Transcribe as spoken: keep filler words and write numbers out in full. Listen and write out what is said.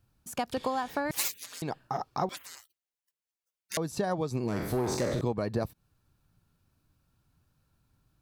skeptical at first? You know, I, I, I would say I wasn't like fully skeptical, but I definitely